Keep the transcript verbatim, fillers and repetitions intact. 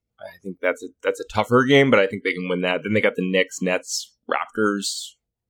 I think that's a that's a tougher game, but I think they can win that. Then they got the Knicks, Nets, Raptors.